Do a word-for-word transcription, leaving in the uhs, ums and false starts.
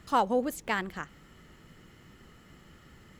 ขอพบผู้จัดการค่ะ